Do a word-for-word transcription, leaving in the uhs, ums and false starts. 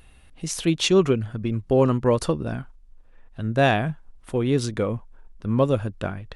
His three children had been born and brought up there, and there, four years ago, the mother had died.